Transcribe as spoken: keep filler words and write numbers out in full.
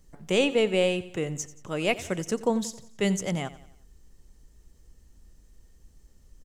w w w punt project voor de toekomst punt n l.